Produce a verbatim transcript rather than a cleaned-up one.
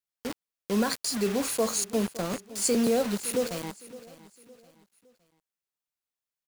au marquis de Beaufort-Spontin, seigneur de Florène.